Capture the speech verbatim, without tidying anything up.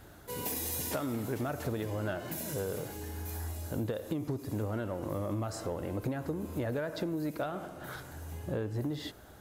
በጣም ሪማርካብል የሆነ እንደ ኢንፑት እንደሆነ ነው ማስበው ነው ምክንያቱም የሀገራችን ሙዚቃ ትንሽ